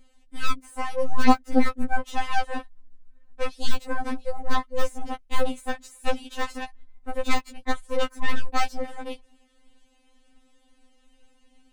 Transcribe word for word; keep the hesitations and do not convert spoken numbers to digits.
Not saying what to not approach however, but he told them he will not listen to any such silly chatter, but reject me as the next man you bite in the honey.